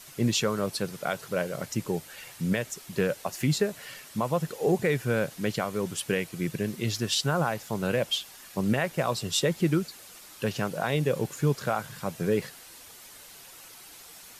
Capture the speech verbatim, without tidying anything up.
In de show notes zetten we het uitgebreide artikel met de adviezen. Maar wat ik ook even met jou wil bespreken, Wiebren, is de snelheid van de reps. Want merk je als je een setje doet, dat je aan het einde ook veel trager gaat bewegen?